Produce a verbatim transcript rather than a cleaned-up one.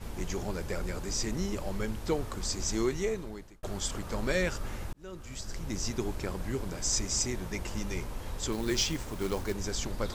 Et durant la dernière décennie, en même temps que ces éoliennes ont été construites en mer, l'industrie des hydrocarbures n'a cessé de décliner. Selon les chiffres de l'organisation patronale,